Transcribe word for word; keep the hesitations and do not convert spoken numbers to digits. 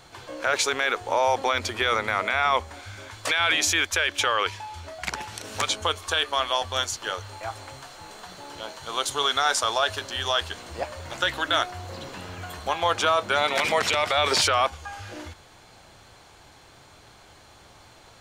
Actually made it all blend together now. Now, now do you see the tape, Charlie? Once you put the tape on, it all blends together. Yeah. Okay. It looks really nice. I like it. Do you like it? Yeah. I think we're done. One more job done. One more job out of the shop.